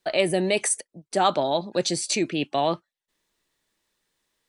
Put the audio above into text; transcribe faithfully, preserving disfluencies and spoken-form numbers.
is a mixed double, which is two people.